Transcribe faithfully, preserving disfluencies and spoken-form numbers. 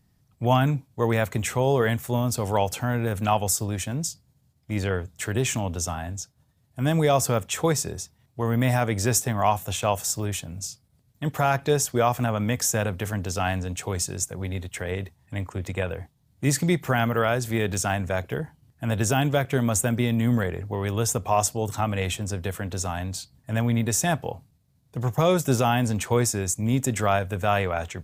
One, where we have control or influence over alternative novel solutions. These are traditional designs. And then we also have choices, where we may have existing or off-the-shelf solutions. In practice, we often have a mixed set of different designs and choices that we need to trade and include together. These can be parameterized via a design vector, and the design vector must then be enumerated, where we list the possible combinations of different designs, and then we need to sample. The proposed designs and choices need to drive the value attribute.